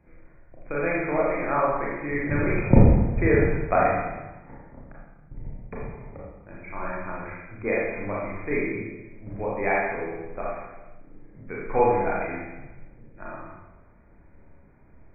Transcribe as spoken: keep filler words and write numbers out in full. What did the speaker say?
So thanks for watching, and I'll speak to you in a week. Cheers, bye. And try and kind of get from what you see what the actual stuff that's causing that is. Um,